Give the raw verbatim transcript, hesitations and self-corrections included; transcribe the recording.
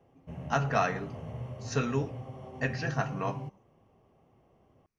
Ar gael, sylw, edrych arno.